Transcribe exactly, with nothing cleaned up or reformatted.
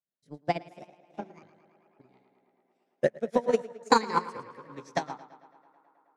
But before we sign off, we start